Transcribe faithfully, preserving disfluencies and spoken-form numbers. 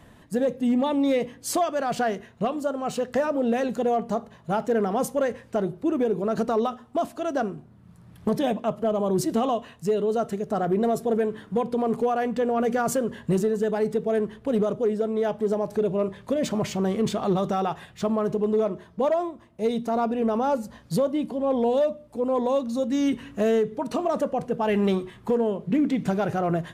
যে ব্যক্তি ঈমান নিয়ে সওয়াবের আশায় রমজান মাসে কিয়ামুল লাইল করে অর্থাৎ রাতের নামাজ পড়ে তার পূর্বের গুনাহ খাতা আল্লাহ মাফ করে দেন। অতএব আপনার আমার উচিত হলো যে রোজা থেকে তারাবির নামাজ পড়বেন। বর্তমান কোয়ারেন্টাইনে অনেকে আছেন, নিজে নিজে বাড়িতে পড়েন, পরিবার পরিজন নিয়ে আপনি জামাত করে পড়েন, কোনো সমস্যা নেই ইনশাআল্লাহ তাআলা। সম্মানিত বন্ধুগণ, বরং এই তারাবির নামাজ যদি কোনো লোক কোনো লোক যদি প্রথম রাতে পড়তে পারেননি কোনো ডিউটি থাকার কারণে,